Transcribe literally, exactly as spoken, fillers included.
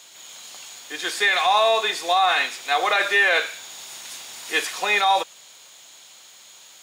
You're just seeing all these lines. Now what I did is clean all the